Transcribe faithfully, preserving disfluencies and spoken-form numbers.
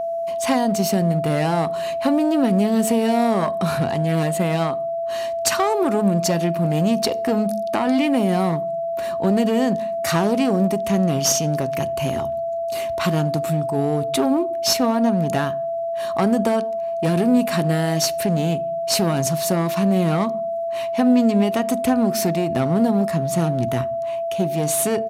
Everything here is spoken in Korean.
사연 주셨는데요. 현미님 안녕하세요. 안녕하세요. 처음으로 문자를 보내니 조금 떨리네요. 오늘은 가을이 온 듯한 날씨인 것 같아요. 바람도 불고 좀 시원합니다. 어느덧 여름이 가나 싶으니 시원섭섭하네요. 현미님의 따뜻한 목소리 너무너무 감사합니다. 케이비에스